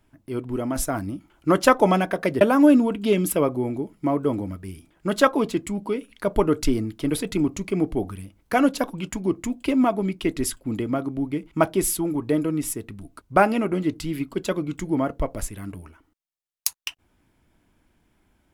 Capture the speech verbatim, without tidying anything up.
e od bura masani, nochako mana kaka Jalang'o en wuod Games Wagongo ma odongo maber. Nochako weche tuke kapod otin kendo setimo tuke mopogre. Ka nochako gi tugo tuke mago mikete skunde mag buge ma kisungu dendo ni setbook. Bang'e nodonje T V kochako gi tugo mar Papa Sirandula.